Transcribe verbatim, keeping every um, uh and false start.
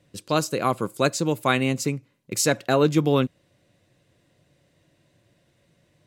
Plus, they offer flexible financing, accept eligible